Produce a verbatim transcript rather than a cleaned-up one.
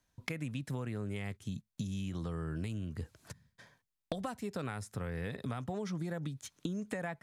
kedy vytvoril nejaký e-learning. Oba tieto nástroje vám pomôžu vyrobiť interaktívne